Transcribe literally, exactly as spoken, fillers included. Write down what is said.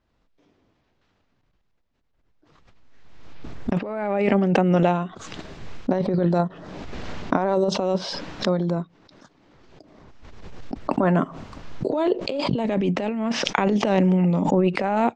Después va a ir aumentando la, la dificultad. Ahora dos a dos de vuelta. Bueno, ¿cuál es la capital más alta del mundo, ubicada